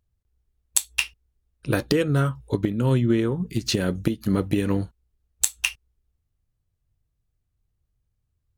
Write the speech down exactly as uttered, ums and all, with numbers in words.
Laterna obino yweo I ceng abic mabino.